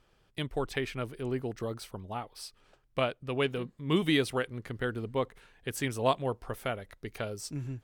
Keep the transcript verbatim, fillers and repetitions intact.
importation of illegal drugs from Laos. But the way the movie is written compared to the book, it seems a lot more prophetic because mm-hmm.